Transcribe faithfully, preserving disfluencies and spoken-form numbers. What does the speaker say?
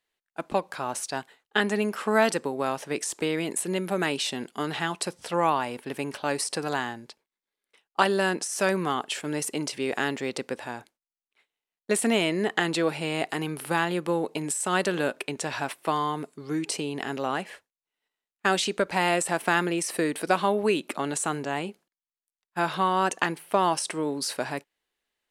a podcaster, and an incredible wealth of experience and information on how to thrive living close to the land. I learnt so much from this interview Andrea did with her. Listen in and you'll hear an invaluable insider look into her farm routine and life, how she prepares her family's food for the whole week on a Sunday, her hard and fast rules for her